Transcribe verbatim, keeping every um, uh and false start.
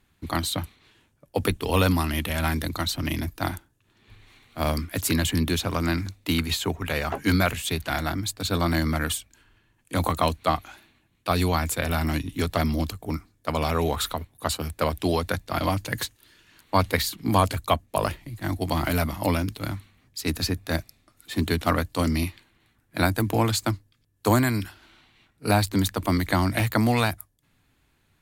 kanssa opittu olemaan niiden eläinten kanssa niin, että, että siinä syntyy sellainen tiivis suhde ja ymmärrys siitä eläimestä. Sellainen ymmärrys, jonka kautta tajuaa, että se eläin on jotain muuta kuin tavallaan ruuaksi kasvatettava tuote tai vaatteeksi, vaatteeksi, vaatekappale, ikään kuin vaan elävä olento. Ja siitä sitten syntyy tarve toimia eläinten puolesta. Toinen lähestymistapa, mikä on ehkä mulle